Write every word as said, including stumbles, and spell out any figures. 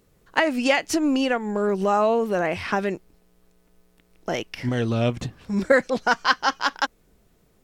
I have yet to meet a Merlot that I haven't, like... Merloved? Merlot.